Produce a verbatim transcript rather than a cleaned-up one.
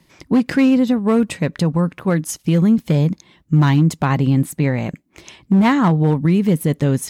We created a road trip to work towards feeling fit, mind, body, and spirit. Now we'll revisit those